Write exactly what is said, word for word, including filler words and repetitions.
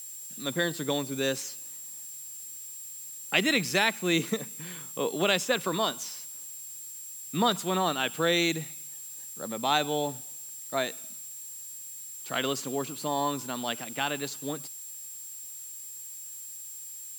my parents are going through this. I did exactly what I said for months. Months went on. I prayed, read my Bible, right? Tried to listen to worship songs, and I'm like, I gotta just want to.